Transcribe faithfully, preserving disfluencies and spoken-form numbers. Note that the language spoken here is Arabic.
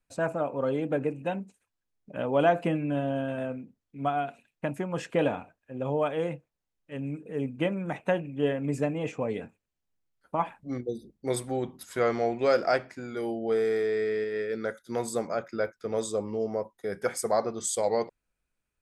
مسافة قريبة جدا، ولكن ما كان في مشكلة اللي هو ايه، الجيم محتاج ميزانية شوية، صح؟ مز- مظبوط في موضوع الأكل، وإنك تنظم أكلك، تنظم نومك، تحسب عدد السعرات